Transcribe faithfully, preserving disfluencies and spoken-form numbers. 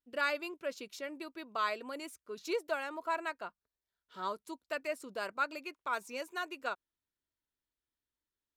Driving प्रशिक्षण दिवपी बायल मनीस कशीच दोळ्यांमुखार नाका. हांव चुकतां तें सुदारपाक लेगीत पासिंयेंस ना तिका.